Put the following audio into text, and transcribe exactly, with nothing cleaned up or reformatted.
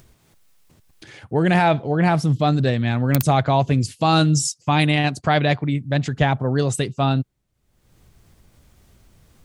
We're going to have, we're going to have some fun today, man. We're going to talk all things funds, finance, private equity, venture capital, real estate funds.